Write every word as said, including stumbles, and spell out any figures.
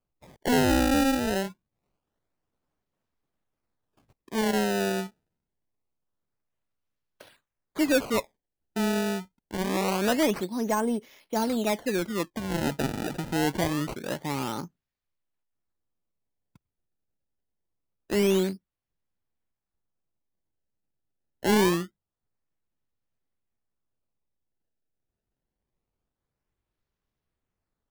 嗯嗯，这就是嗯哦，那这种情况压力压力应该特别特别大的，就是这样子的话，嗯嗯